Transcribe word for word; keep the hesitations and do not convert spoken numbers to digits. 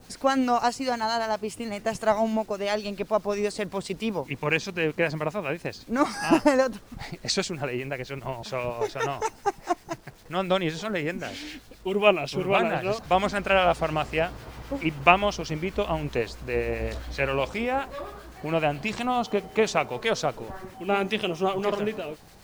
Es cuando has ido a nadar a la piscina y te has tragado un moco de alguien que ha podido ser positivo. ¿Y por eso te quedas embarazada, dices? No, ah, el otro. Eso es una leyenda, que eso no, eso, eso no. No, Andoni, eso son leyendas. Urbanas, urbanas, urbanas, ¿no? Vamos a entrar a la farmacia y vamos, os invito a un test de serología, uno de antígenos. ¿Qué, qué os saco? ¿Qué os saco? Una de antígenos, una, una rondita.